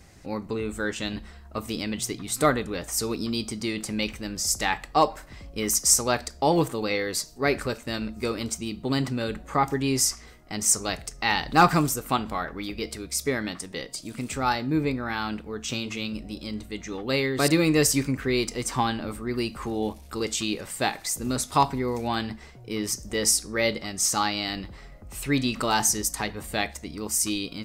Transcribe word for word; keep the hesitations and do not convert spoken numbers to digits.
or blue version of the image that you started with. So what you need to do to make them stack up is select all of the layers, right-click them, go into the blend mode properties, and select add. Now comes the fun part, where you get to experiment a bit. You can try moving around or changing the individual layers. By doing this, you can create a ton of really cool glitchy effects. The most popular one is this red and cyan three D glasses type effect that you'll see in